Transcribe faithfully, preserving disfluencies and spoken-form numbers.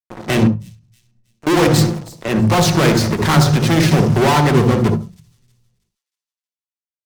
and voids and frustrates the constitutional prerogative of the